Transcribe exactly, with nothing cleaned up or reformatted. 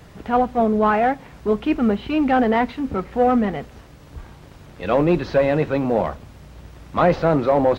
telephone wire will keep a machine gun in action for four minutes. You don't need to say anything more. My son's almost